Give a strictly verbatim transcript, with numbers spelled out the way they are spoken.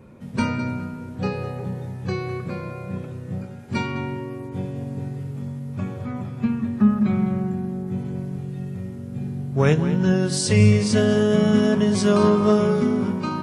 When the season is over